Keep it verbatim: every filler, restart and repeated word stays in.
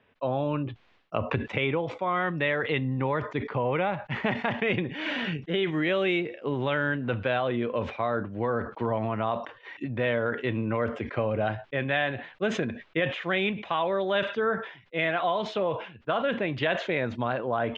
owned a potato farm there in North Dakota. I mean, he really learned the value of hard work growing up there in North Dakota. And then, listen, he had trained power lifter. And also, the other thing Jets fans might like